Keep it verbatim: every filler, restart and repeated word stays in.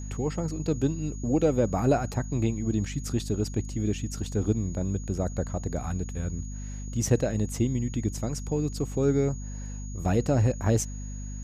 Torchance unterbinden oder verbale Attacken gegenüber dem Schiedsrichter respektive der Schiedsrichterin dann mit besagter Karte geahndet werden. Dies hätte eine zehnminütige Zwangspause zur Folge. Weiter he- heißt